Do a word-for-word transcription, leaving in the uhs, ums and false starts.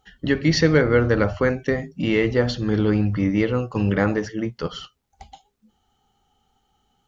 Yo quise beber de la fuente, y ellas me lo impidieron con grandes gritos.